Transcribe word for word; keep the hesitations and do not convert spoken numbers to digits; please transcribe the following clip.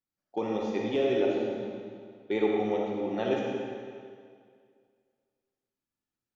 Conocería del asunto, pero como el tribunal es